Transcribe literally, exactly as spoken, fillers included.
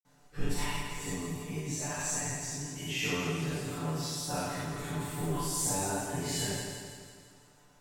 protecting his assets and ensuring he doesn't become stuck and become forced to sell, they said.